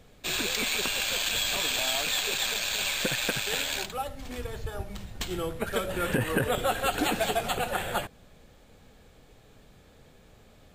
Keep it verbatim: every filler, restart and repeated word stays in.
When black people hear that sound, we, you know, cut, cut,